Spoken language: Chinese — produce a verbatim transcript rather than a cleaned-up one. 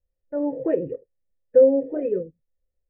都会有，都会有